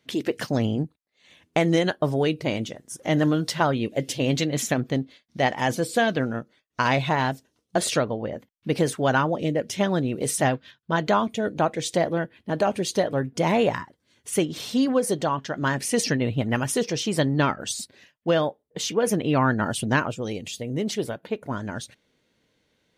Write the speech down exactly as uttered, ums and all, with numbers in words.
keep it clean, and then avoid tangents. And I'm going to tell you, a tangent is something that as a Southerner, I have a struggle with, because what I will end up telling you is, so my doctor, Doctor Stetler, now Doctor Stetler dad, see, he was a doctor. My sister knew him. Now my sister, she's a nurse. Well, she was an E R nurse, and that was really interesting. Then she was a PICC line nurse.